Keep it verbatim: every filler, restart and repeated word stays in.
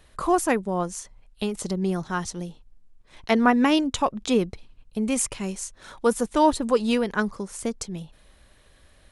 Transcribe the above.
"Course I was," answered Emile heartily. "And my main top jib, in this case, was the thought of what you and Uncle said to me."